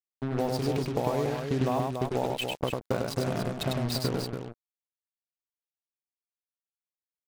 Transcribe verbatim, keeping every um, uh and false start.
was a little boy, he loved the watch, but better and time still.